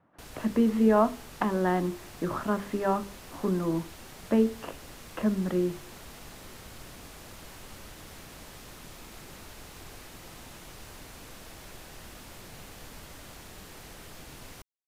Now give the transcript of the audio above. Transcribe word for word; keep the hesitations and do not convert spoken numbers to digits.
Rhybuddio Elen uwchraddio hwnnw. Beic Cymru.